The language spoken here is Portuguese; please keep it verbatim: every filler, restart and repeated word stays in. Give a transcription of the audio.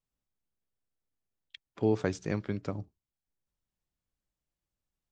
Pô, faz tempo então.